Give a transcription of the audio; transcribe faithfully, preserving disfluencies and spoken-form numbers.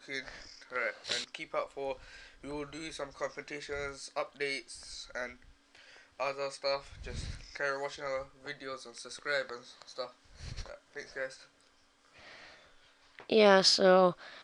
Okay, alright, and keep out for, we will do some competitions, updates, and other stuff. Just carry on watching our videos and subscribe and stuff. Yeah, thanks guys. Yeah, so